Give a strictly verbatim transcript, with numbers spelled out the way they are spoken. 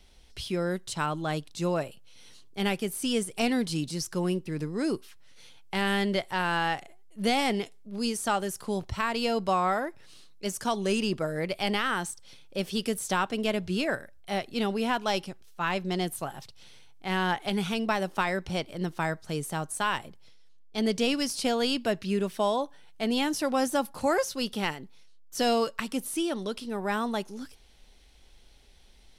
pure childlike joy. And I could see his energy just going through the roof. And uh, then we saw this cool patio bar. It's called Ladybird, and asked if he could stop and get a beer. Uh, you know, we had like five minutes left uh, and hang by the fire pit in the fireplace outside. And the day was chilly, but beautiful. And the answer was, of course we can. So I could see him looking around like, look,